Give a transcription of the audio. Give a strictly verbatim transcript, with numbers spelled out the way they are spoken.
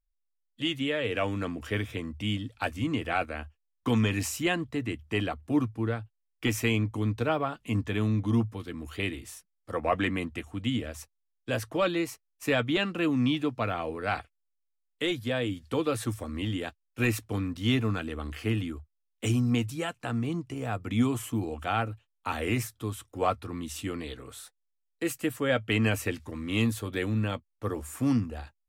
Lidia era una mujer gentil, adinerada, comerciante de tela púrpura, que se encontraba entre un grupo de mujeres, probablemente judías, las cuales se habían reunido para orar. Ella y toda su familia respondieron al Evangelio, e inmediatamente abrió su hogar a estos cuatro misioneros. Este fue apenas el comienzo de una profunda